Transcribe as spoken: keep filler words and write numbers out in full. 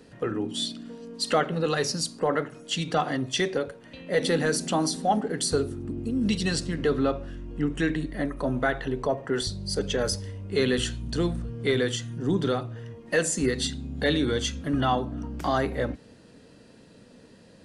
rules. Starting with the licensed product Cheetah and Chetak, H A L has transformed itself to indigenously develop utility and combat helicopters such as A L H Dhruv, A L H Rudra, L C H, L U H and now I M.